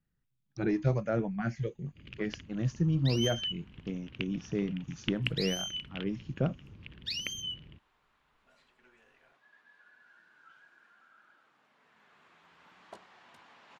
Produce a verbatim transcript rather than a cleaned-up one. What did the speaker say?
Ahora yo te voy a contar algo más loco. Pues en este mismo viaje que, que hice en diciembre a, a Bélgica,